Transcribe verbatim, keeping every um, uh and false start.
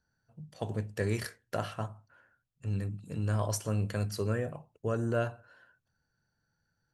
بحكم التاريخ بتاعها، إن إنها أصلا كانت صينية، ولا